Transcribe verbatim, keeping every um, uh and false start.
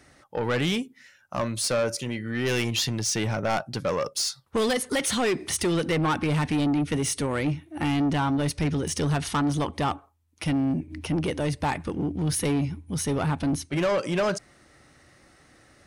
already. Um, so it's going to be really interesting to see how that develops. Well, let's let's hope still that there might be a happy ending for this story, and um, those people that still have funds locked up can can get those back. But we'll, we'll see we'll see what happens. But you know you know what's